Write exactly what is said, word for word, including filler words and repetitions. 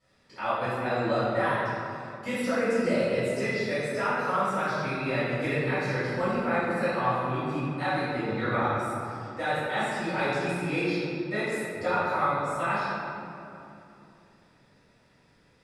Oh, it's I love that. Get started today at stitchfix.com slash ABN and get an extra twenty-five percent off when you keep everything in your box. That's S-T-I-T-C-H fix.com slash